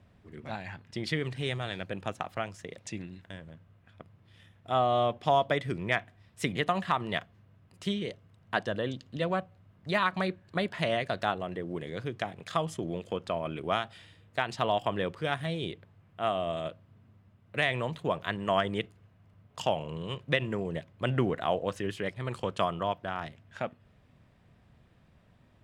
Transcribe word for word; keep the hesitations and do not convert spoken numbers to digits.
หรือได้ครับจริงชื่อมันเท่มากเลยนะเป็นภาษาฝรั่งเศสจริงเออครับเอ่อพอไปถึงเนี่ยสิ่งที่ต้องทำเนี่ยที่อาจจะได้เรียกว่ายากไม่ไม่แพ้กับการรอนเดวูเนี่ยก็คือการเข้าสู่วงโคจรหรือว่าการชะลอความเร็วเพื่อให้เอ่อแรงโน้มถ่วงอันน้อยนิดของเบนนูเนี่ยมันดูดเอาโอซิริส เร็กซ์ให้มันโคจรรอบได้ครับ